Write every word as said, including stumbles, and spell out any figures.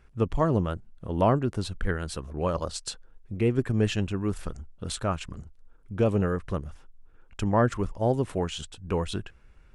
The Parliament, alarmed at this appearance of the Royalists, gave a commission to Ruthven, a Scotchman, governor of Plymouth, to march with all the forces to Dorset,